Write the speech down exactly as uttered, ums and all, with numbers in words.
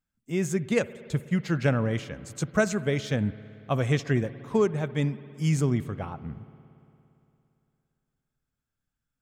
is a gift to future generations. It's a preservation of a history that could have been easily forgotten.